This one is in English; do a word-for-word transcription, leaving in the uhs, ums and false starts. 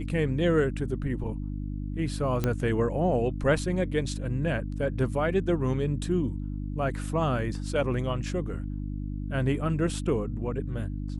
he came nearer to the people, he saw that they were all pressing against a net that divided the room in two, like flies settling on sugar, and he understood what it meant.